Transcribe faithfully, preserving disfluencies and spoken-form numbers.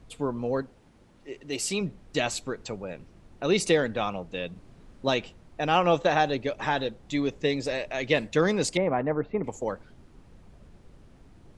were more, they seemed desperate to win. At least Aaron Donald did. Like, and I don't know if that had to go, had to do with things. Again, during this game, I'd never seen it before.